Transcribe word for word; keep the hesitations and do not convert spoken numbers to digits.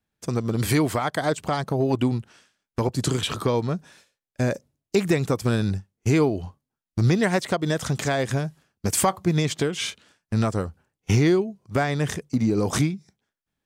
Dan hebben we hem veel vaker uitspraken horen doen waarop hij terug is gekomen. Uh, ik denk dat we een heel minderheidskabinet gaan krijgen met vakministers. En dat er heel weinig ideologie